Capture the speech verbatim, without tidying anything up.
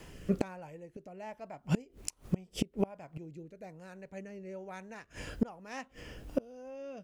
น้ำตาไหลเลยคือตอนแรกก็แบบเฮ้ยไม่คิดว่าแบบอยู่ๆจะแต่งงานในภายในเร็ววันน่ะนึกออกไหมเออ